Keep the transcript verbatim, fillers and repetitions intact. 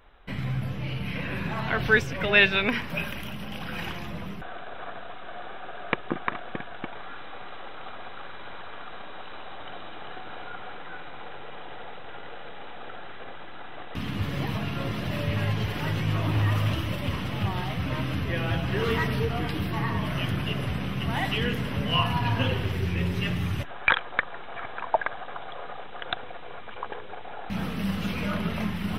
Our first collision.